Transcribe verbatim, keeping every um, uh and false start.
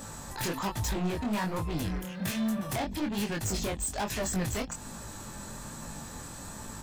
Für Cock trainiert Janowin. Appleby wird sich jetzt auf das mit sechs